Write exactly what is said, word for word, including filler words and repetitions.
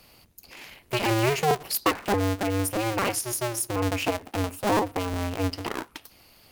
The unusual spectrum brings new licenses, membership, and a flow of family into town.